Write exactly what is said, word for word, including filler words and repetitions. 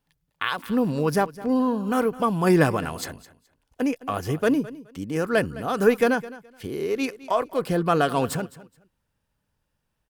आफ्नो मोजा पूर्ण रूपमा मैला बनाउँछन् अनि अझै पनि तिनीहरूलाई नधोइकन फेरि अर्को खेलमा लगाउँछन्।